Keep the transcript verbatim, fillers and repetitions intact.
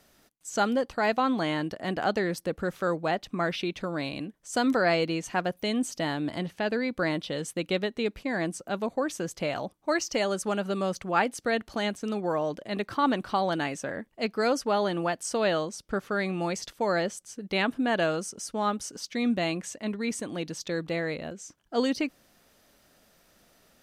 some that thrive on land and others that prefer wet, marshy terrain. Some varieties have a thin stem and feathery branches that give it the appearance of a horse's tail. Horsetail is one of the most widespread plants in the world and a common colonizer. It grows well in wet soils, preferring moist forests, damp meadows, swamps, stream banks, and recently disturbed areas. Aleutic